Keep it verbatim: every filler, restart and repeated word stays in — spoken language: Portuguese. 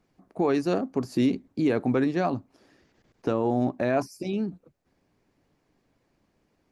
coisa por si e é com berinjela. Então, é assim.